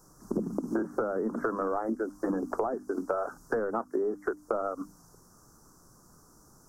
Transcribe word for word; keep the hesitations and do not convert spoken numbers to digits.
this uh, interim arrangement's been in place, and uh, fair enough, the airstrip's um,